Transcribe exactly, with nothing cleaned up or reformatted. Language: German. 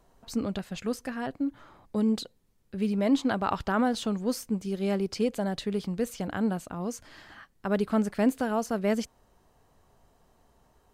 sind unter Verschluss gehalten. Und wie die Menschen aber auch damals schon wussten, die Realität sah natürlich ein bisschen anders aus. Aber die Konsequenz daraus war, wer sich